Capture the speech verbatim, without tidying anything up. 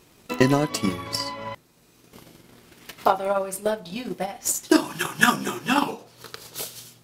in our tears. Father always loved you best. No, no, no, no, no.